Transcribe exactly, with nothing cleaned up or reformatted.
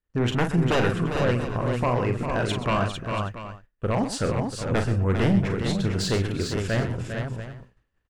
There is nothing better for playing upon the folly of the passer-by, but also nothing more dangerous to the safety of the family.